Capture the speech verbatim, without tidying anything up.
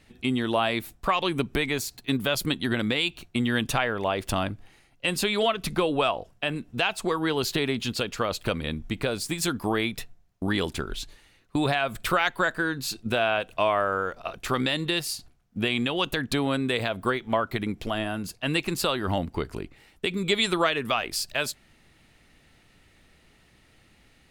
in your life, probably the biggest investment you're going to make in your entire lifetime. And so you want it to go well. And that's where Real Estate Agents I Trust come in, because these are great realtors who have track records that are uh, tremendous. They know what they're doing. They have great marketing plans, and they can sell your home quickly. They can give you the right advice. As